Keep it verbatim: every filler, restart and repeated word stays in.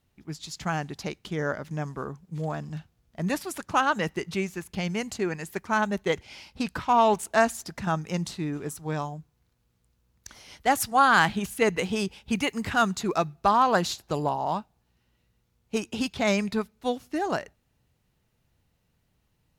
He was just trying to take care of number one. And this was the climate that Jesus came into, and it's the climate that he calls us to come into as well. That's why he said that he, he didn't come to abolish the law. He, he came to fulfill it.